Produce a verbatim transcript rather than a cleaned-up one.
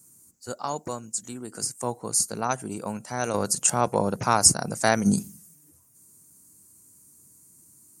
The album's lyrics focused largely on Taylor's troubled past and family.